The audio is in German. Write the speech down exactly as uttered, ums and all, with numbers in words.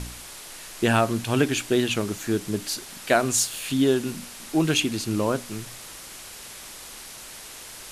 Wir haben tolle Gespräche schon geführt mit ganz vielen unterschiedlichen Leuten.